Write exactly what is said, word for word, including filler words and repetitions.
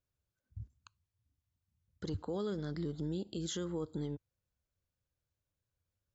Приколы над людьми и животными.